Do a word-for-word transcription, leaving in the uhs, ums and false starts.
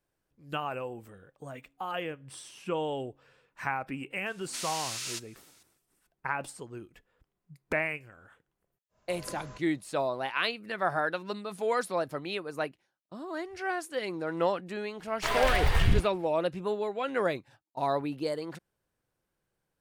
not over. Like, I am so happy. And the song is a f- absolute banger. It's a good song. Like, I've never heard of them before, so like for me it was like, oh, interesting. They're not doing Crush Cory. Because a lot of people were wondering, are we getting